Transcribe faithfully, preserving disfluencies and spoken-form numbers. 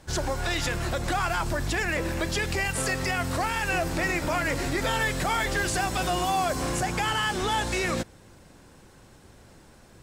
Provision, a God opportunity, but you can't sit down crying at a pity party. You got to encourage yourself in the Lord. Say, God, I love you.